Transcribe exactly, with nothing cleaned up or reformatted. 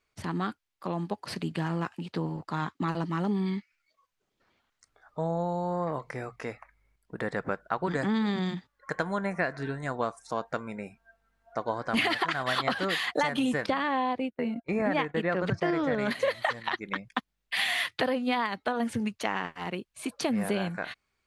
sama kelompok serigala gitu, Kak, malam-malam. Oh, oke oke. Udah dapat. Aku udah Mm-mm. ketemu nih Kak judulnya Wolf Totem ini. Tokoh utamanya tuh namanya tuh Chen Lagi Zhen. cari tuh. Iya, Ya, dari tadi itu aku tuh cari-cari betul. Chen Zhen gini. Ternyata langsung dicari si Chen Iyalah Zhen. Kak.